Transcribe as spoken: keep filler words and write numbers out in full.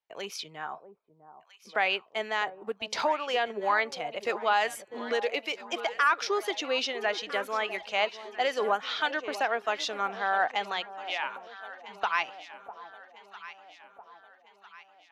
At least you know. Right? And that would be totally unwarranted. If it was, lit- if it, if the actual situation is that she doesn't like your kid, that is a one hundred percent reflection on her, and like, yeah, bye.